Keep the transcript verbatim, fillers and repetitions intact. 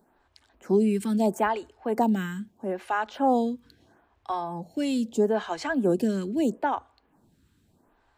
厨余放在家里会干嘛？会发臭，呃，会觉得好像有一个味道。